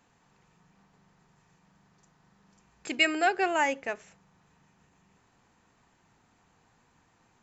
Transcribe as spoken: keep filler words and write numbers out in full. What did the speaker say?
тебе много лайков